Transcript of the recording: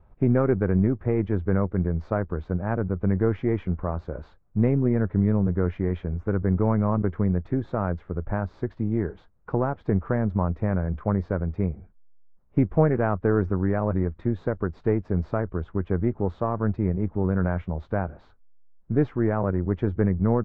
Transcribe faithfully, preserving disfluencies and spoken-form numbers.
He noted that a new page has been opened in Cyprus and added that the negotiation process, namely intercommunal negotiations that have been going on between the two sides for the past sixty years, collapsed in Crans-Montana in twenty seventeen. He pointed out there is the reality of two separate states in Cyprus which have equal sovereignty and equal international status. This reality, which has been ignored